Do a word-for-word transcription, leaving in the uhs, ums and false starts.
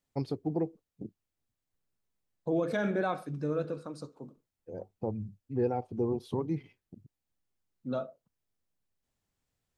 خمسة كبرى. هو كان بيلعب في الدوريات الخمسة الكبرى. طب بيلعب في الدوري السعودي؟ لا.